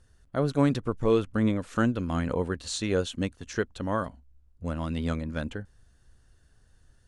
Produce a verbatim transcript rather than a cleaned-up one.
"I was going to propose bringing a friend of mine over to see us make the trip tomorrow," went on the young inventor.